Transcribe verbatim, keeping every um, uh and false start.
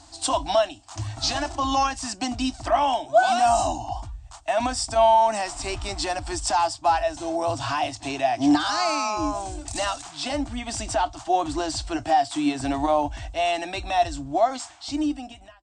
Let's talk money. Jennifer Lawrence has been dethroned. What? No. Emma Stone has taken Jennifer's top spot as the world's highest paid actress. Nice. Now, Jen previously topped the Forbes list for the past two years in a row, and to make matters worse, she didn't even get